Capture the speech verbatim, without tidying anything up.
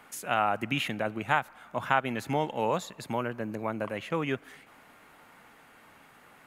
uh, division that we have of having a small O S, smaller than the one that I showed you,